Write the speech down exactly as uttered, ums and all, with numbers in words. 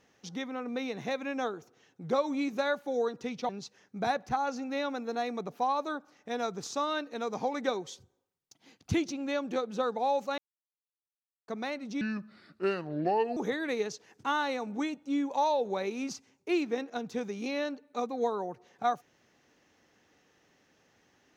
given unto me in heaven and earth. Go ye therefore and teach all, baptizing them in the name of the Father and of the Son and of the Holy Ghost, teaching them to observe all things commanded you. And lo, here it is, I am with you always, even unto the end of the world. Our